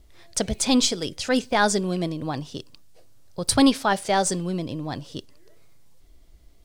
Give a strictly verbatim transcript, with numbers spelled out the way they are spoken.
to potentially three thousand women in one hit or twenty-five thousand women in one hit.